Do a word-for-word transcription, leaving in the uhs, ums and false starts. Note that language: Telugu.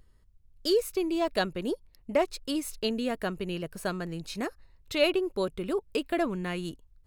East India company, Dutch east India కంపెనీలకు సంబంధించిన ట్రేడింగ్ పోర్టులు ఇక్కడ ఉన్నాయి.